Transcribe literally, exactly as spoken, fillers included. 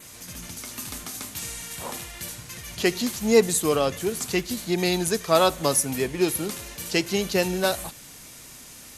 Kekik niye bir soru atıyoruz? Kekik yemeğinizi karartmasın diye, biliyorsunuz. Kekiğin kendine